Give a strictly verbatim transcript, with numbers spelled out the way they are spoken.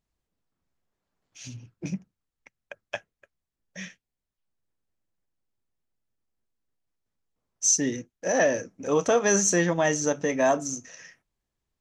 Sim. É, ou talvez sejam mais desapegados.